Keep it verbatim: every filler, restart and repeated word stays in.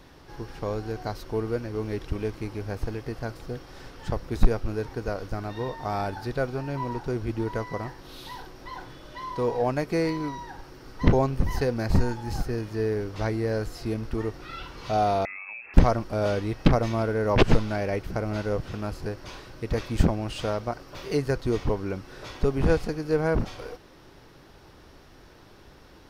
খুব সহজে কাজ করবেন এবং এই টুলে কী কী ফ্যাসিলিটি থাকছে সব কিছুই আপনাদেরকে জানাবো। আর যেটার জন্যই মূলত এই ভিডিওটা করা, তো অনেকেই ফোন দিচ্ছে, মেসেজ দিচ্ছে যে ভাইয়া সিএম টুর ফার্ম রিট ফার্মারের অপশন নাই, রাইট ফার্মারের অপশন আছে, এটা কি সমস্যা বা এই জাতীয় প্রবলেম। তো বিষয় হচ্ছে কি যে ভাই